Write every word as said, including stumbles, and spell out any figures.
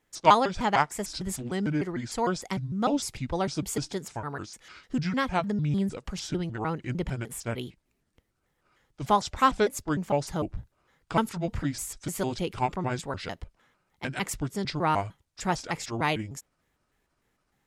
Scholars have access to this limited resource, and most people are subsistence farmers who do not have the means of pursuing their own independent study. The false prophets bring false hope. Comfortable priests facilitate compromised worship, and experts in Torah trust extra writings.